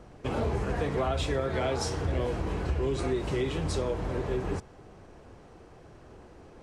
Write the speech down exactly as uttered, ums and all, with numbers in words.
I think last year our guys, you know, rose to the occasion. So it, it's